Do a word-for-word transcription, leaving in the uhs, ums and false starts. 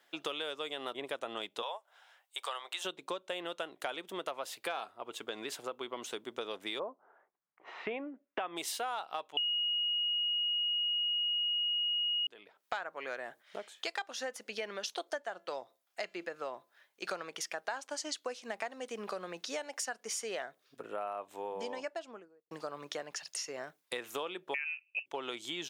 Το λέω εδώ για να γίνει κατανοητό. Η οικονομική ζωτικότητα είναι όταν καλύπτουμε τα βασικά από τις επενδύσεις, αυτά που είπαμε στο επίπεδο δύο, συν τα μισά από... Τέλεια. Πάρα πολύ ωραία. Εντάξει. Και κάπως έτσι πηγαίνουμε στο τέταρτο επίπεδο οικονομικής κατάστασης που έχει να κάνει με την οικονομική ανεξαρτησία. Μπράβο. Δίνω, για πες μου λίγο την οικονομική ανεξαρτησία. Εδώ λοιπόν υπολογίζουμε